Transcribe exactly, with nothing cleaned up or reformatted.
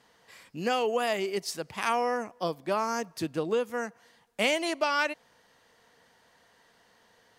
No way. It's the power of God to deliver anybody.